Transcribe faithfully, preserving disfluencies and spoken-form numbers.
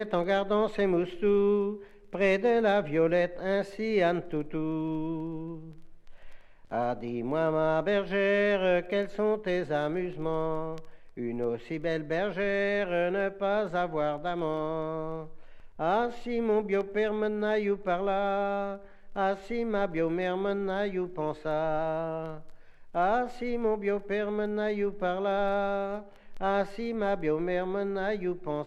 En gardant ses moustous près de la violette, ainsi Anne Toutou a dit, moi ma bergère, quels sont tes amusements? Une aussi belle bergère, ne pas avoir d'amant. Ah si mon bio-père menaillou par là, ah si ma bio-mère menaillou pensa, ah si mon bio-père menaillou par là, ah si ma bio-mère menaillou pensa.